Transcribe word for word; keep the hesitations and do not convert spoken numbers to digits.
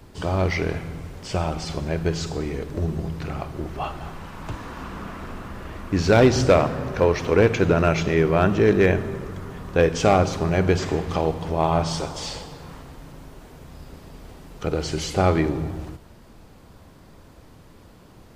Kaže, Carstvo nebesko je unutra u vama. I zaista, kao što reče današnje evanđelje, da je Carstvo nebesko kao kvasac. Kada se stavi u